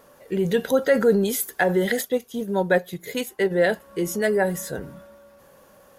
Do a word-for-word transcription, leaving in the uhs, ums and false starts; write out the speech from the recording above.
Les deux protagonistes avaient respectivement battu Chris Evert et Zina Garrison.